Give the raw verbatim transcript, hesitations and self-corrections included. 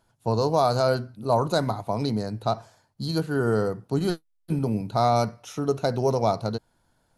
否则的话，他老是在马房里面，他一个是不运动，他吃的太多的话，他的